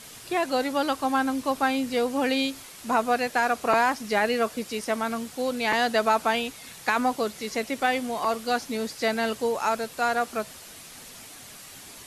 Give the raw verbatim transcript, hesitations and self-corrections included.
क्या गरीब लोक माननको पई जो भली भावरे तार प्रयास जारी रखी से न्याय देवाई काम कर अर्गस न्यूज़ चैनल को और तार